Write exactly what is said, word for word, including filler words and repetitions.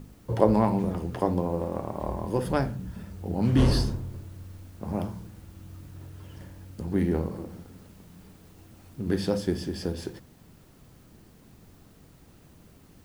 On reprendra, on va reprendre un refrain, ou un bis. Voilà. Donc oui, euh, mais ça, c'est...